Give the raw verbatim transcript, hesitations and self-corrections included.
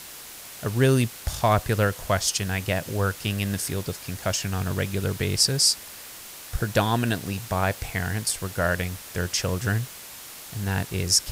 a really popular question I get working in the field of concussion on a regular basis, predominantly by parents regarding their children, and that is,